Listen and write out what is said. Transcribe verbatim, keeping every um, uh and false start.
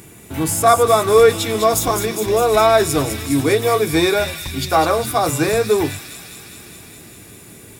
No sábado à noite, o nosso amigo Luan Laison e o Enio Oliveira estarão fazendo